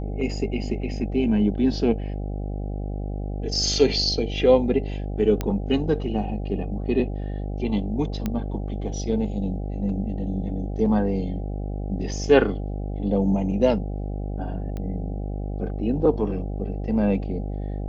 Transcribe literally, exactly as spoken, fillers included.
ese, ese, ese tema. Yo pienso, soy, soy yo hombre, pero comprendo que, la- que las mujeres tienen muchas más complicaciones en el, en el- en el- en el tema de, de ser en la humanidad. Ah, eh, partiendo por, por el tema de que